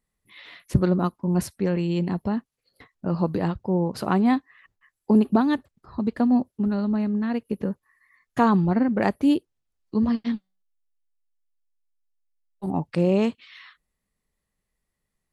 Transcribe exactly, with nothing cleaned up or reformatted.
Sebelum aku nge-spillin apa eh, hobi aku. Soalnya unik banget hobi kamu, menurut lumayan menarik gitu. Kamar berarti lumayan oke.